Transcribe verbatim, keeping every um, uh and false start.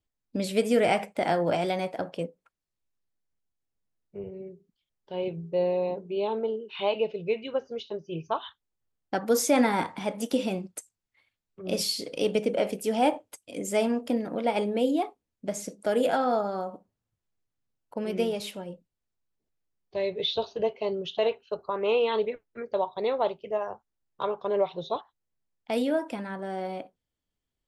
مش فيديو رياكت او اعلانات او كده. مم. طيب آه، بيعمل حاجة في الفيديو بس مش تمثيل، صح؟ طب بصي انا هديكي هنت. مم. إيش بتبقى فيديوهات زي ممكن نقول علمية بس بطريقة كوميدية مم. شوية. طيب الشخص ده كان مشترك في قناة، يعني بيعمل تبع قناة وبعد كده عمل قناة لوحده، صح؟ ايوه كان على